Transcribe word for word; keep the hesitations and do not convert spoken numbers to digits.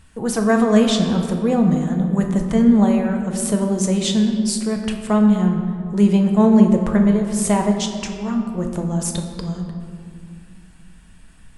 It was a revelation of the real man, with the thin layer of civilization stripped from him, leaving only the primitive savage drunk with the lust of blood.